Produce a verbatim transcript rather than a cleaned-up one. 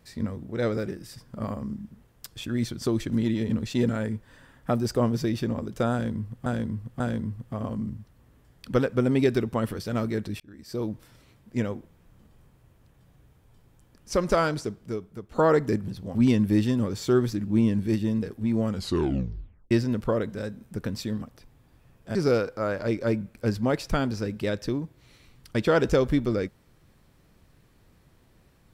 you know, whatever that is. Um, Sharice with social media, you know, she and I have this conversation all the time. I'm, I'm, um, but let, but let me get to the point first, and I'll get to Sharice. So, you know, sometimes the, the, the product that we envision, or the service that we envision that we want to sell, isn't the product that the consumer might. As, a, I, I, as much time as I get to, I try to tell people, like,